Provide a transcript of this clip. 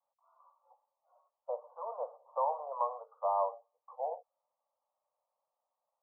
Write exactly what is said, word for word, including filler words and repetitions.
As soon as he saw me among the crowd, he called